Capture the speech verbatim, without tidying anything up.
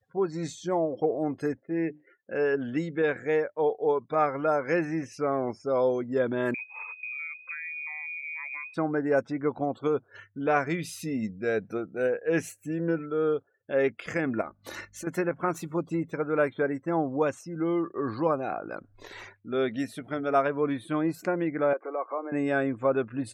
positions ont été euh, libérées au, au, par la résistance au Yémen. Médiatique contre la Russie de, de, de, estime le euh, Kremlin. C'était les principaux titres de l'actualité. En voici le journal. Le guide suprême de la révolution islamique, l'Ayatollah Khamenei, a une fois de plus